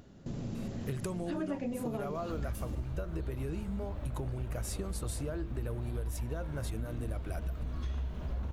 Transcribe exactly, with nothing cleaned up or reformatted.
El tomo uno fue grabado en la Facultad de Periodismo y Comunicación Social de la Universidad Nacional de La Plata.